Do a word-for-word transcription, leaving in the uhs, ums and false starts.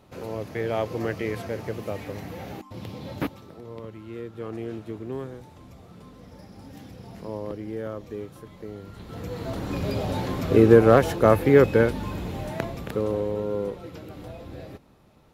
और फिर आपको मैं टेस्ट करके बताता हूँ। और ये जॉनी एंड जुगनू है और ये आप देख सकते हैं इधर रश काफ़ी होता है तो